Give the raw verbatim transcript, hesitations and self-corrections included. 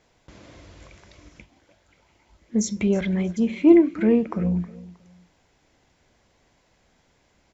сбер найди фильм про игру